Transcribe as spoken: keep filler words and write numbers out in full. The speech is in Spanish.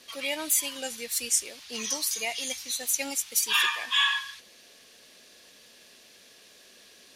Transcurrieron siglos de oficio, industria y legislación específica.